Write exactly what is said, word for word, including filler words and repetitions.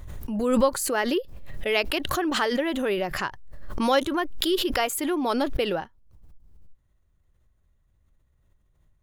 বুৰ্বক ছোৱালী, ৰেকেটখন ভালদৰে ধৰি ৰাখা। মই তোমাক কি শিকাইছিলো মনত পেলোৱা।